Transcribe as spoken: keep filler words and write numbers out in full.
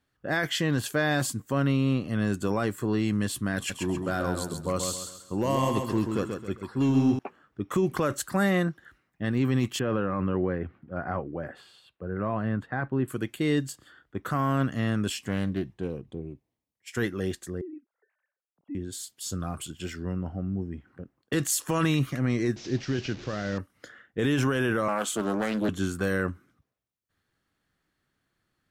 The action is fast and funny, and is delightfully mismatched group battles the bus, the law, the Ku Klux, the Ku, the Ku Klux Klan, and even each other on their way uh, out west. But it all ends happily for the kids, the con, and the stranded, uh, the straight-laced lady. His synopsis just ruined the whole movie, but it's funny. I mean, it's it's Richard Pryor. It is rated R, so the language is there.